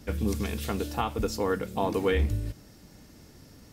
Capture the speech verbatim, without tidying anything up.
of movement from the top of the sword all the way